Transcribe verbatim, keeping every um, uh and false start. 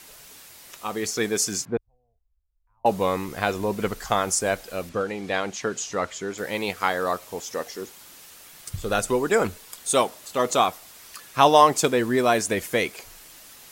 Obviously, this is this album has a little bit of a concept of burning down church structures or any hierarchical structures. So that's what we're doing. So starts off. How long till they realize they fake?